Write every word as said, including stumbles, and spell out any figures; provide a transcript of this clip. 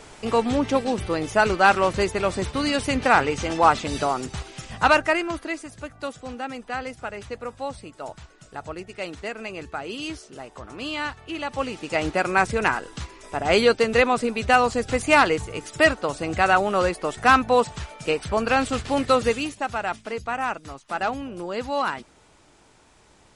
Tengo mucho gusto en saludarlos desde los estudios centrales en Washington. Abarcaremos tres aspectos fundamentales para este propósito: la política interna en el país, la economía y la política internacional. Para ello tendremos invitados especiales, expertos en cada uno de estos campos, que expondrán sus puntos de vista para prepararnos para un nuevo año.